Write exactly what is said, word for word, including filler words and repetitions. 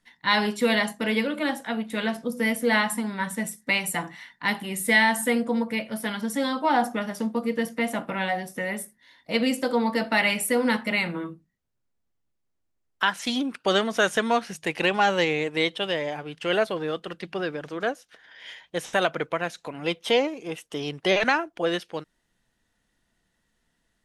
Habichuelas, pero yo creo que las habichuelas ustedes la hacen más espesa. Aquí se hacen como que, o sea, no se hacen aguadas, pero se hace un poquito espesa, pero la de ustedes he visto como que parece una crema. Ah, sí, podemos, hacemos este crema de, de hecho de habichuelas o de otro tipo de verduras. Esta la preparas con leche, este, entera, puedes poner